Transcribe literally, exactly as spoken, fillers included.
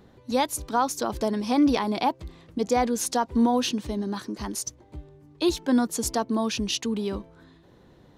Jetzt brauchst du auf deinem Handy eine App, mit der du Stop-Motion-Filme machen kannst. Ich benutze Stop-Motion Studio.